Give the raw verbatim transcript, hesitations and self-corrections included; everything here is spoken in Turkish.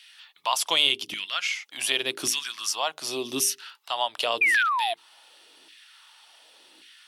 Baskonya'ya gidiyorlar. Üzerinde Kızıl Yıldız var. Kızıl Yıldız tamam kağıt üzerinde